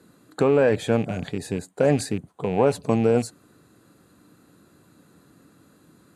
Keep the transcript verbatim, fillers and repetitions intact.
collection and his extensive correspondence